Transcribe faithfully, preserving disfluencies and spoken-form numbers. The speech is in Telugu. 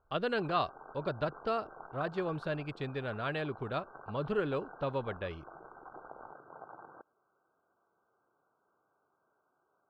అదనంగా, ఒక దత్త రాజవంశానికి చెందిన నాణేలు కూడా మధురలో తవ్వబడ్డాయి.